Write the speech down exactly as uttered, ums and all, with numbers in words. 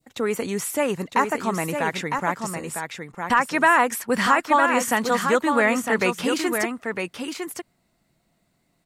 Factories that use safe and ethical manufacturing practices. Pack your bags with high-quality essentials you'll be wearing for vacations to...